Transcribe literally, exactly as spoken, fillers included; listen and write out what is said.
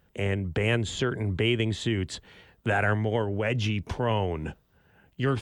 and ban certain bathing suits that are more wedgie prone. You're